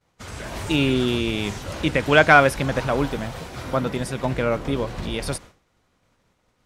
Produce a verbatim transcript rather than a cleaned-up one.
Y, y te cura cada vez que metes la ultimate, cuando tienes el Conqueror activo. Y eso es